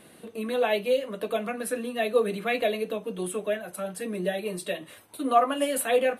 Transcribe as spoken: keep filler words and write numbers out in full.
Email आएंगे, मतलब conformation link आएगा, वेरीफाई कर लेंगे तो आपको दो सौ कॉइन आसान से मिल जाएगा इंस्टेंट। तो नॉर्मल है साइड यार,